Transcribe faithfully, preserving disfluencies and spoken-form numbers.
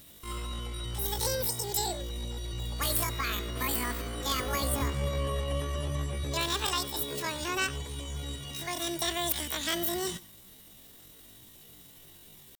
Wise up, Barb. Wise up. Yeah, wise up. You were never like this before, you know that? Before them devils got their hands on you.